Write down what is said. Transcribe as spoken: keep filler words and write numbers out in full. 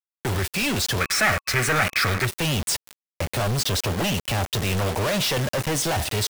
who refused to accept his electoral defeat. It comes just a week after the inauguration of his leftist